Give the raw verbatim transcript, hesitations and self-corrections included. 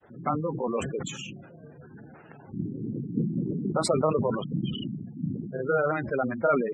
saltando por los techos. Están saltando por los techos. Es verdaderamente lamentable.